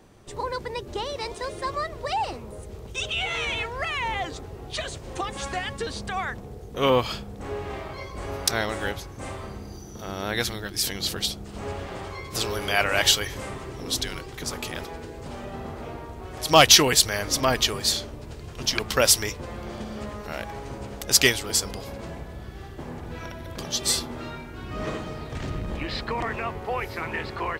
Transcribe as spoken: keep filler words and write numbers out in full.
Won't open the gate until someone wins. Yay, Raz! Just punch that to start. Ugh. Alright, I'm gonna grab. Uh, I guess I'm gonna grab these things first. Doesn't really matter, actually. I'm just doing it because I can. It's my choice, man. It's my choice. Don't you oppress me. Alright. This game's really simple. Alright, punch this. You score enough points on this course.